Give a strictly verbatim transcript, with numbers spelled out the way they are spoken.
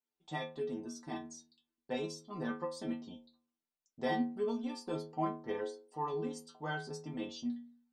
detected in the scans based on their proximity. Then we will use those point pairs for a least squares estimation